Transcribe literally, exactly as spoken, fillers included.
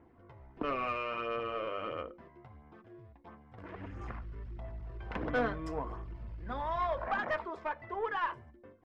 Uh. Uh. ¡No! ¡Paga tus facturas!